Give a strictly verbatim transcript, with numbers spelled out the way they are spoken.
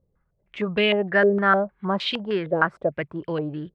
ꯖꯨꯕꯦꯔ ꯒꯜꯅ ꯃꯁꯤꯒꯤ ꯔꯥꯁꯇ꯭ꯔꯄꯇꯤ ꯑꯣꯏꯔꯤ꯫